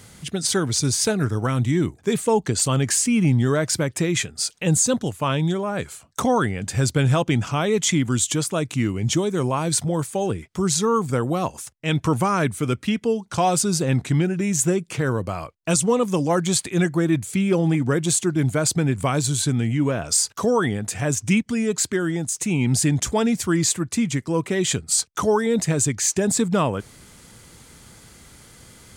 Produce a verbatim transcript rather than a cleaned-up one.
Management services centered around you. They focus on exceeding your expectations and simplifying your life. Corient has been helping high achievers just like you enjoy their lives more fully, preserve their wealth, and provide for the people, causes, and communities they care about. As one of the largest integrated fee-only registered investment advisors in the U S, Corient has deeply experienced teams in twenty-three strategic locations. Corient has extensive knowledge